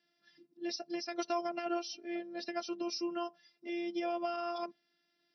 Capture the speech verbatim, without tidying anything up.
Les, les ha costado ganaros, en este caso dos uno, eh, llevaba